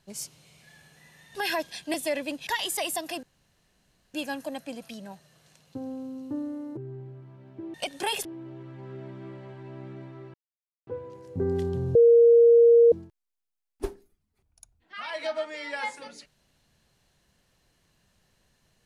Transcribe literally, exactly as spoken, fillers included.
My heart deserving kaisa-isang kaibigan ko na Pilipino. It breaks... Hi, kapamilya!